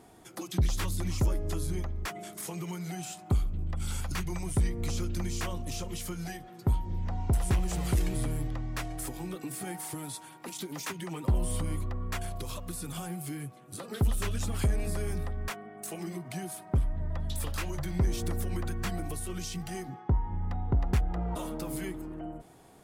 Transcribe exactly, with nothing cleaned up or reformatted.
Wollte die Straße nicht weitersehen, fand mein Licht. Liebe Musik, ich halte nicht an, ich hab mich verliebt. Soll ich noch hinsehen? Vor hunderten Fake Friends, ich steh im Studio mein Ausweg. Doch hab bisschen Heimweh, sag mir, wo soll ich noch hinsehen? Vor mir nur Gift, vertraue dir nicht, denn vor mir der Demon, was soll ich ihm geben? Harter Weg,